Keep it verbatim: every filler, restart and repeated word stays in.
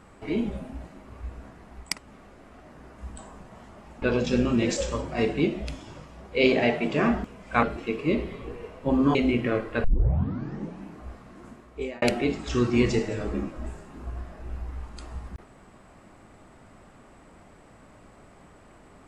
এটার জন্য next hop IP, এই আইপিটা কার্ড থেকে অন্য নেটওয়ার্কটা এই আইপির থ্রু দিয়ে যেতে হবে।